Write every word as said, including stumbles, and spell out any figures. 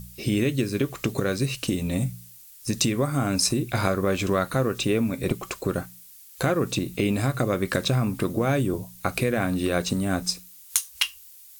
hiregye zirikutukura zihikine zitirwa hansi aha rubaju rwa karoti emwe erikutukura. Karoti eineho akababi kakye aha mutwe gwayo ak'erangi ya kinyatsi.